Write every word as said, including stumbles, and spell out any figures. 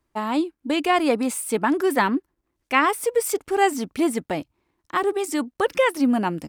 आइ! बे गारिआ बेसेबां गोजाम, गासिबो सिटफोरा जिफ्लेजोब्बाय आरो बे जोबोद गाज्रि मोनामदों!